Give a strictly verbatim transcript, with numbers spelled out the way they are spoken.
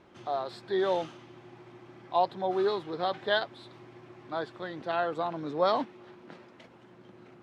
uh, steel Ultima wheels with hubcaps. Nice clean tires on them as well.